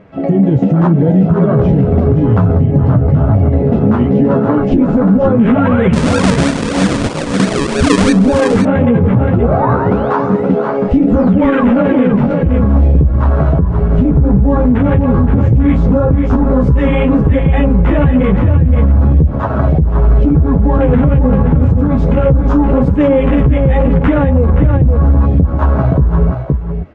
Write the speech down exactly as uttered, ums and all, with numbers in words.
Industry Ready Production. Make your purchase of one hundred. Keep it one hundred. Keep it one hundred. Keep it one hundred. The streets love you, true stains and done it. Keep it one hundred. The streets love you, true stains and done it.